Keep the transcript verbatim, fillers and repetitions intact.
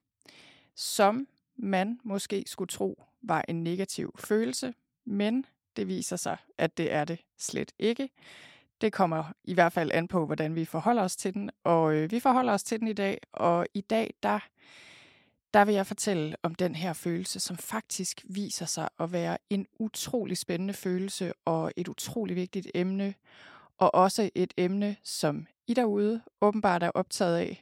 som man måske skulle tro var en negativ følelse, men det viser sig, at det er det slet ikke. Det kommer i hvert fald an på, hvordan vi forholder os til den, og øh, vi forholder os til den i dag, og i dag, der, der vil jeg fortælle om den her følelse, som faktisk viser sig at være en utrolig spændende følelse, og et utrolig vigtigt emne, og også et emne, som I derude åbenbart er optaget af,